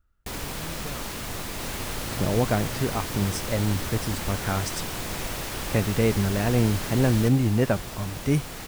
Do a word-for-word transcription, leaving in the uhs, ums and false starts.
Med overgang til aftenens anden fritidspodcast. Kandidaten og lærlingen handler nemlig netop om det,